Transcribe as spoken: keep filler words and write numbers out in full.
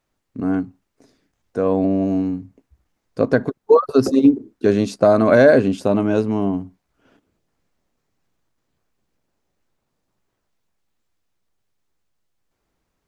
né? Então, tô até curioso, assim, que a gente tá no, é, a gente tá no mesmo,